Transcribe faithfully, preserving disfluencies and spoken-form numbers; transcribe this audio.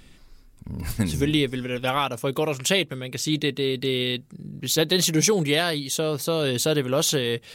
Selvfølgelig vil det være rart at få et godt resultat, men man kan sige, at det, det, det, den situation, de er i, så, så, så er det vel også